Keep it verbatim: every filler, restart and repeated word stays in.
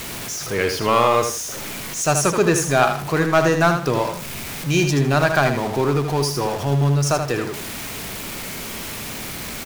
お願いします。早速ですが、これまでなんとにじゅうななかいもゴールドコーストを訪問なさっている